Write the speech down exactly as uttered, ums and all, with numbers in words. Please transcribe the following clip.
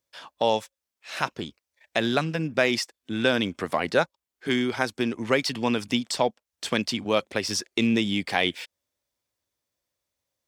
of Happy, a London-based learning provider who has been rated one of the top twenty workplaces in the U K.